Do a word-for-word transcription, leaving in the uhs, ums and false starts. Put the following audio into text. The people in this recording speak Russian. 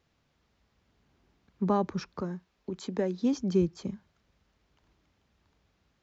бабушка у тебя есть дети